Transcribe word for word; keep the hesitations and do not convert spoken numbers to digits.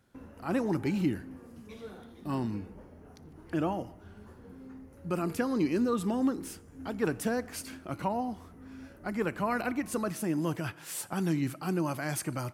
I didn't want to be here um, at all. But I'm telling you, in those moments, I'd get a text, a call, I'd get a card, I'd get somebody saying, look, I, I know you've, I know I've asked about